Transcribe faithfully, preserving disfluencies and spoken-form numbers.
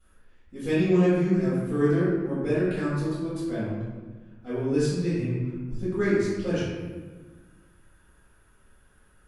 If any one of you have further or better counsel to expound, I will listen to him with the greatest pleasure.